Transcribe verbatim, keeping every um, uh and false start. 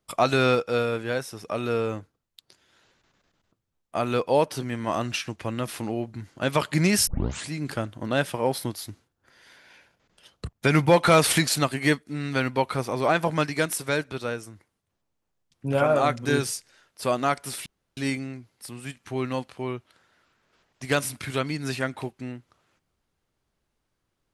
alle, äh, wie heißt das, alle, alle Orte mir mal anschnuppern, ne, von oben. Einfach genießen, wo ich fliegen kann und einfach ausnutzen. Wenn du Bock hast, fliegst du nach Ägypten, wenn du Bock hast, also einfach mal die ganze Welt bereisen. Nach Ja, Antarktis, zur Antarktis fliegen, zum Südpol, Nordpol, die ganzen Pyramiden sich angucken.